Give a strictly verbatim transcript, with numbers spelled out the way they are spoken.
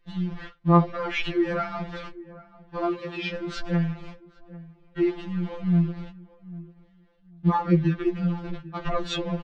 Na návštěvě rád, hlavně ty ženské, pěkně volný. Máme kde bydlet a pracovat.